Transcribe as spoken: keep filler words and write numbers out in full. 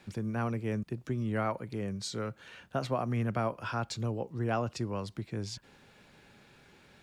Then now and again, they'd bring you out again. So that's what I mean about hard to know what reality was, because